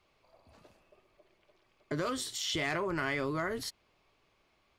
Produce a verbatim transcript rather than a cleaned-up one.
Are those Shadow and I O guards?